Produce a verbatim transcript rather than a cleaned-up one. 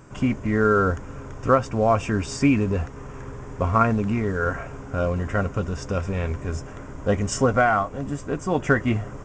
keep your thrust washers seated behind the gear uh, when you're trying to put this stuff in, because they can slip out. It just it's a little tricky.